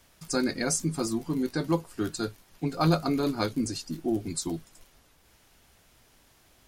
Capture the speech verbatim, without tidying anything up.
Seine ersten Versuche mit der Blockflöte, und alle anderen halten sich die Ohren zu.